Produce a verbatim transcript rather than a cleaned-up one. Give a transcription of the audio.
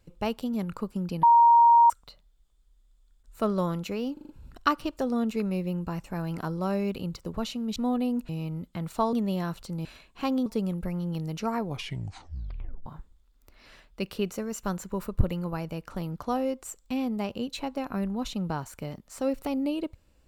baking and cooking dinner. For laundry, I keep the laundry moving by throwing a load into the washing machine morning and folding in the afternoon, hanging and bringing in the dry washing. The kids are responsible for putting away their clean clothes, and they each have their own washing basket, so if they need a